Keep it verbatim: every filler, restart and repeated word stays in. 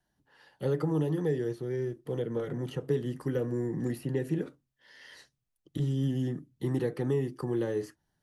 Hace como un año me dio eso de ponerme a ver mucha película, muy, muy cinéfilo. Y, y mira que me vi como la